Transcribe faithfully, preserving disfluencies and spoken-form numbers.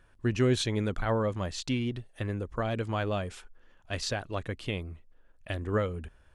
Rejoicing in the power of my steed and in the pride of my life, I sat like a king, and rode.